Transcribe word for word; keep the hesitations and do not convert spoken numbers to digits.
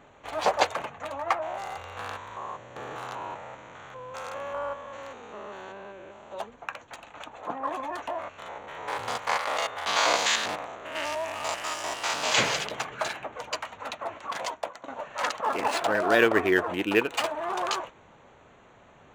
Yeah, right over here. You lit it?